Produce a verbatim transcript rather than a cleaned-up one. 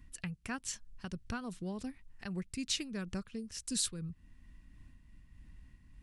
and Kat had a pan of water and were teaching their ducklings to swim.